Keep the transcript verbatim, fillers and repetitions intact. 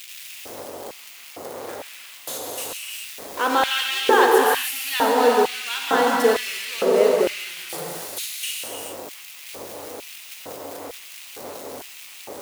Àmàlà àti fùfú ni àwọn Yorùbá máa ń jẹ pẹ̀lú ọbẹ̀ gbẹ̀gìrì.